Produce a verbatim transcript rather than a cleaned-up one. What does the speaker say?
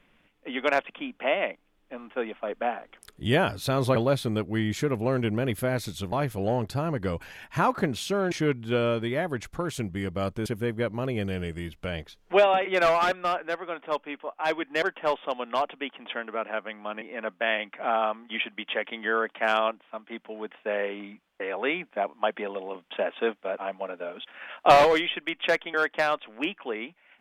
you're going to have to keep paying until you fight back. Yeah, it sounds like a lesson that we should have learned in many facets of life a long time ago. How concerned should uh, the average person be about this if they've got money in any of these banks? Well, I, you know, I'm not never going to tell people. I would never tell someone not to be concerned about having money in a bank. Um, you should be checking your account. Some people would say daily. That might be a little obsessive, but I'm one of those. Uh, or you should be checking your accounts weekly